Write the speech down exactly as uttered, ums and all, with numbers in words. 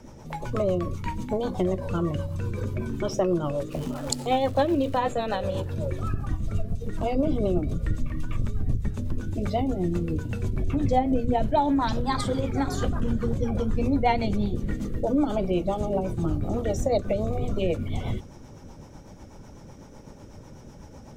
Me, me can come. No, some no. Eh, come me pass on a me. I mean, Jenny, Jenny, your brown man, actually, not so give me that any. Oh, mamma, they don't like man. I'm just saying, pay me there.